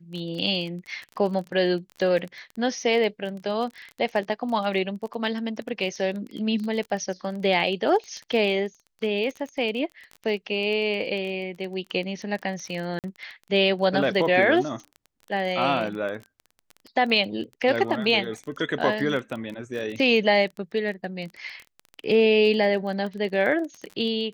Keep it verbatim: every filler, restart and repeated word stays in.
Bien, como productor, no sé, de pronto le falta como abrir un poco más la mente porque eso mismo le pasó con The Idols, que es de esa serie, fue que eh, The Weeknd hizo la canción de One Es la of de the Popular, Girls, ¿no? la Ah, de, la de, también, creo la de que One of the también, Girls. Pues creo que ah, Popular también es de ahí. sí, la de Popular también, eh, y la de One of the Girls, y